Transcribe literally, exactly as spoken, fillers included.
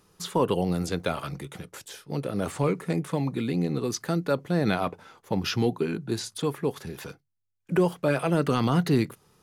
Herausforderungen sind daran geknüpft und ein Erfolg hängt vom Gelingen riskanter Pläne ab, vom Schmuggel bis zur Fluchthilfe. Doch bei aller Dramatik